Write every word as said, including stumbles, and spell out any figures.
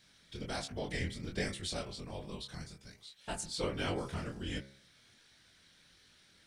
to the basketball games and the dance recitals and all of those kinds of things. That's so now we're kind of re